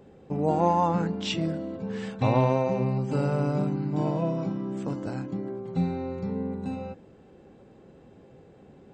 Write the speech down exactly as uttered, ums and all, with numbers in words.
Want you all the more for that.